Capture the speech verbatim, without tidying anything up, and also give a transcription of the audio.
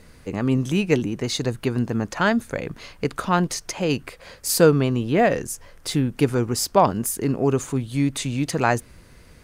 I mean, legally, they should have given them a time frame. It can't take so many years to give a response in order for you to utilize